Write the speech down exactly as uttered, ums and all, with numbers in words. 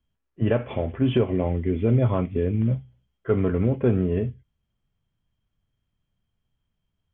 Il apprend plusieurs langues amérindiennes comme le montagnais,